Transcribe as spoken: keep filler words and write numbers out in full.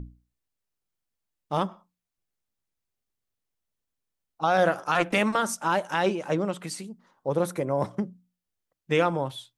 Ah, a ver, hay temas, hay, hay, hay unos que sí, otros que no. Digamos.